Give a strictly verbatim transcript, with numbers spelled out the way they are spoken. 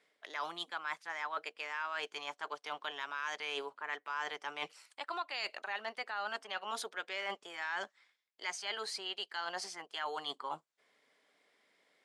la única maestra de agua que quedaba y tenía esta cuestión con la madre y buscar al padre también. Es como que realmente cada uno tenía como su propia identidad, la hacía lucir y cada uno se sentía único.